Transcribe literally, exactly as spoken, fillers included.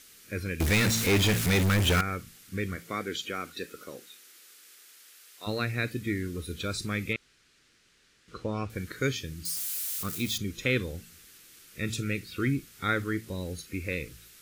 as an advanced agent made my job, made my father's job difficult. All I had to do was adjust my game, cloth and cushions on each new table, and to make three ivory balls behave.